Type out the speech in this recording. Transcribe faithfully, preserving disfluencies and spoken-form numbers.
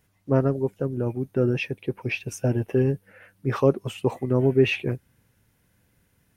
منم گفتم لابد داداشت که پشت سرته میخواد استخونامو بشکن.